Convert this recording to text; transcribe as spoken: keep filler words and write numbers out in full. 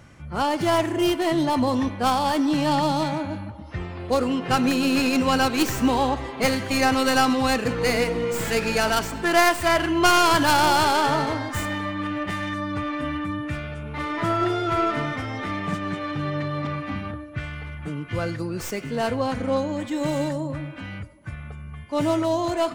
Allá arriba en la montaña, por un camino al abismo, el tirano de la muerte seguía a las tres hermanas. Junto al dulce claro arroyo, con olor a